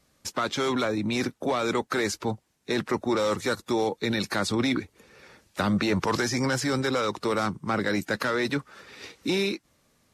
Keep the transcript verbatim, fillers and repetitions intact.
Despacho de Vladimir Cuadro Crespo, el procurador que actuó en el caso Uribe, también por designación de la doctora Margarita Cabello, y